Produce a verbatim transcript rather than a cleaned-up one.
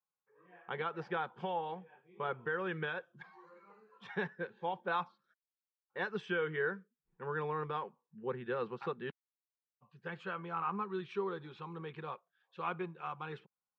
I got this guy, Paul, who I barely met, Paul Faust, at the show here, and we're going to learn about what he does. What's up, dude? Thanks for having me on. I'm not really sure what I do, so I'm going to make it up. So I've been, uh, my name's